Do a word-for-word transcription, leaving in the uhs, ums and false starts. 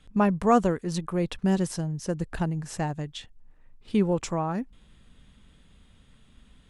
"My brother is a great medicine," said the cunning savage. "He will try?"